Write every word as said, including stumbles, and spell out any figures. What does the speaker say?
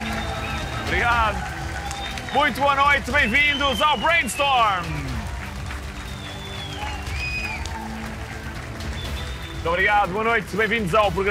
Obrigado. Muito boa noite, bem-vindos ao Brainstorm. Muito obrigado, boa noite, bem-vindos ao programa.